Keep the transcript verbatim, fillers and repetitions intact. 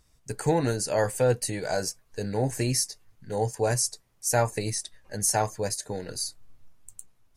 The corners are referred to as the northeast, northwest, southeast, and southwest corners.